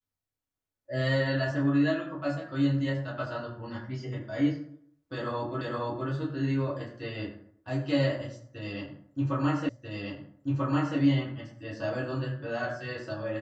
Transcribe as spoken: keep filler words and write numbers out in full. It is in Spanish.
Eh, la seguridad, lo que pasa es que hoy en día está pasando por una crisis el país, pero, pero por eso te digo, este, hay que este, informarse, este, informarse bien, este, saber dónde hospedarse, saber